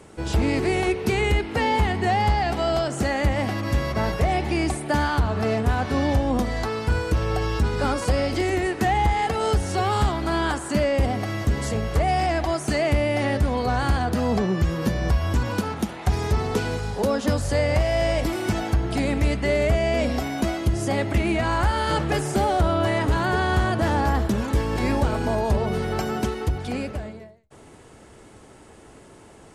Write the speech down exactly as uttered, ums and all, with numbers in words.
Tive que perder você pra ver que estava errado. Cansei de ver o sol nascer sem ter você do lado. Hoje eu sei que me dei sempre a pessoa errada e o amor que ganhei.